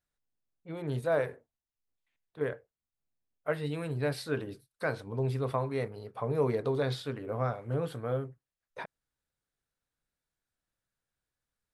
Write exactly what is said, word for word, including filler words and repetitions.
因为你在对，而且因为你在市里干什么东西都方便，你朋友也都在市里的话，没有什么